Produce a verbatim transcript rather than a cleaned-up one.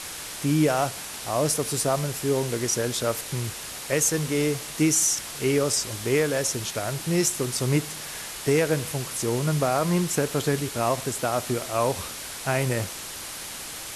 die ja aus der Zusammenführung der Gesellschaften S N G, D I S, E O S und W L S entstanden ist und somit deren Funktionen wahrnimmt. Selbstverständlich braucht es dafür auch eine